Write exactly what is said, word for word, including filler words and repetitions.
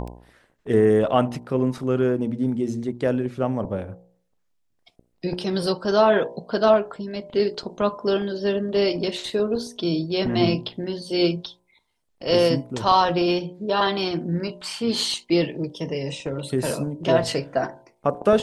Ee, antik kalıntıları, ne bileyim, gezilecek yerleri falan var bayağı. Ülkemiz o kadar o kadar kıymetli toprakların üzerinde yaşıyoruz ki Hı hı. yemek, müzik, e, Kesinlikle. tarih yani müthiş bir ülkede yaşıyoruz Karo. Kesinlikle. Gerçekten. Hatta